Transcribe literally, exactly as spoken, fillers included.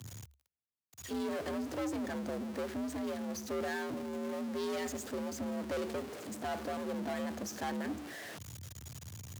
Sí, a nosotros nos encantó. Fuimos ahí a Angostura unos días, estuvimos en un hotel que estaba todo ambientado en la Toscana.